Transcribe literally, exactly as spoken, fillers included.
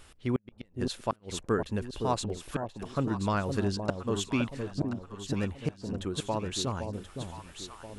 He would begin his final spurt, and if possible, fast a hundred miles at his utmost speed, and then hasten to his father's side.